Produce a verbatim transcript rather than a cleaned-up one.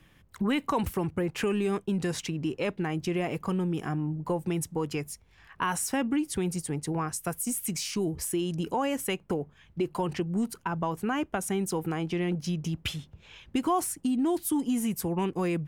wey come from petroleum industry dey help Nigeria economy and government budget. As February twenty twenty-one, statistics show say the oil sector dey contribute about nine percent of Nigerian G D P because e no too easy to run oil